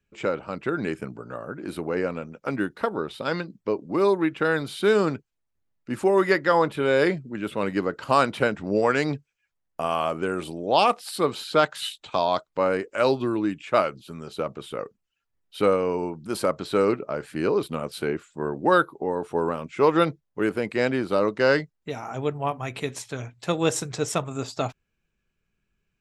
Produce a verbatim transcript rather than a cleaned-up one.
Chud Hunter, Nathan Bernard, is away on an undercover assignment, but will return soon. Before we get going today, we just want to give a content warning. Uh, there's lots of sex talk by elderly chuds in this episode. So this episode, I feel, is not safe for work or for around children. What do you think, Andy? Is that okay? Yeah, I wouldn't want my kids to, to listen to some of this stuff.